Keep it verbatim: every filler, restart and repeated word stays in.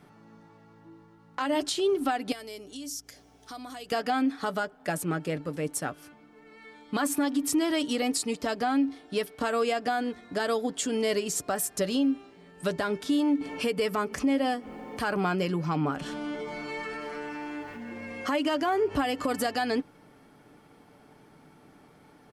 Առաջին վայրկյանեն իսկ համահայկական հավաք կազմակերպվեցավ։ Մասնագետները իրենց նյութական և փարոյական կարողությունները իսպաս դրին վտանգին հետևանքները թարմանելու համար։ Հայկական բարեգործական